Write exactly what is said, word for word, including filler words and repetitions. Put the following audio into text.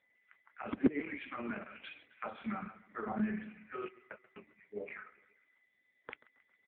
As the Englishman left, Hassan provided water.